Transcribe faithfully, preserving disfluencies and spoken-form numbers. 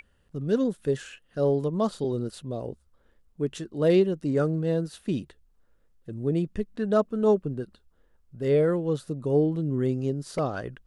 The middle fish held a mussel in its mouth, which it laid at the young man's feet, and when he picked it up and opened it, there was the golden ring inside.